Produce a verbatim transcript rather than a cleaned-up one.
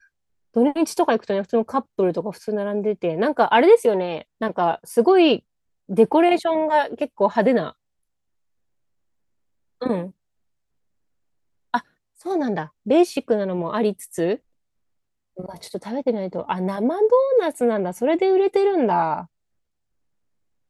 土日とか行くとね、普通のカップルとか普通並んでて、なんかあれですよね。なんかすごいデコレーションが結構派手な。うん。あ、そうなんだ。ベーシックなのもありつつ、うわ、ちょっと食べてみないと。あ、生ドーナツなんだ。それで売れてるんだ。